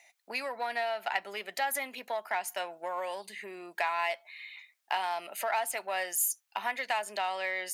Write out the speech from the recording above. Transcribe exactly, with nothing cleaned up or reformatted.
we were one of, I believe, a dozen people across the world who got, um, for us, it was one hundred thousand dollars